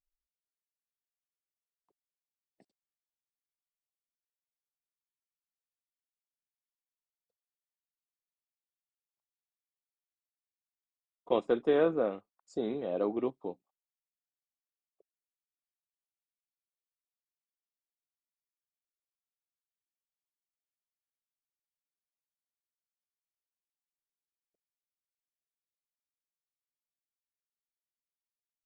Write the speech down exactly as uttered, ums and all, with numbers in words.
Com certeza. Sim, era o grupo.